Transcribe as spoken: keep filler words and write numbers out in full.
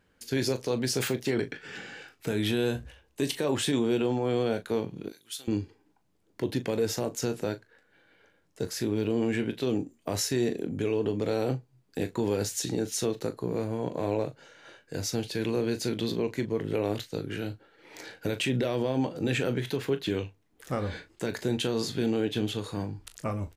stojí za to, aby se fotili. Takže teďka už si uvědomuju, jako, jak už jsem po ty padesátce, tak, tak si uvědomuju, že by to asi bylo dobré, jako vést si něco takového, ale já jsem v těchto věcech dost velký bordelář, takže radši dávám, než abych to fotil. Ano. Tak ten čas věnuji těm sochám. Ano.